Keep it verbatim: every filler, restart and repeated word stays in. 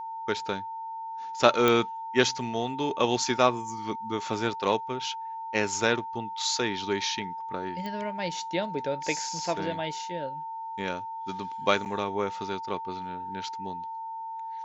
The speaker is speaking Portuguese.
Pois tem. Sa- eh, este mundo, a velocidade de, de fazer tropas é zero ponto seiscentos e vinte e cinco para aí. Ainda demora mais tempo, então tem que se começar a fazer Sim. mais cedo. Yeah. De- de- Vai demorar bué a fazer tropas ne- neste mundo.